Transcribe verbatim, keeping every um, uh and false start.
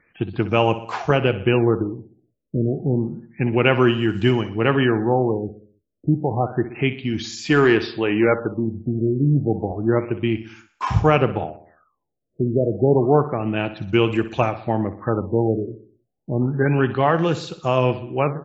to develop credibility in, in, in whatever you're doing, whatever your role is. People have to take you seriously. You have to be believable. You have to be credible. So you've got to go to work on that to build your platform of credibility. And then regardless of what,